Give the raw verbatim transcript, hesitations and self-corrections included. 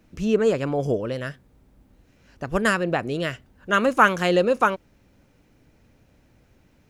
พี่ไม่อยากจะโมโหเลยนะแต่เพราะนาเป็นแบบนี้ไงนาไม่ฟังใครเลยไม่ฟัง